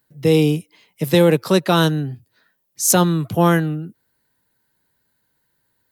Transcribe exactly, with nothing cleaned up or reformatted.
they, if they were to click on some porn